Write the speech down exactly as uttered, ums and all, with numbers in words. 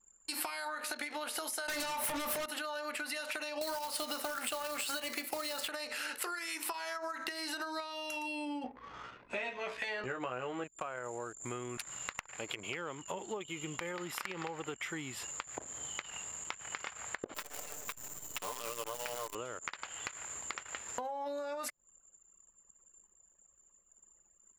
fireworks that people are still setting off from the fourth of July, which was yesterday, or also the third of July, which was the day before yesterday. Three firework days in a row! And my fan. You're my only firework, Moon. I can hear them. Oh, look, you can barely see them over the trees. Oh, there's another one over there. Oh, that was